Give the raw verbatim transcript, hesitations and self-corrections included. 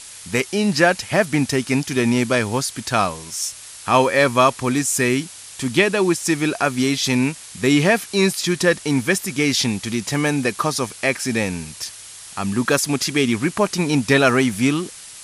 The injured have been taken to the nearby hospitals. However, police say, together with civil aviation, they have instituted investigation to determine the cause of accident. I'm Lucas Mutibedi reporting in Delareyville,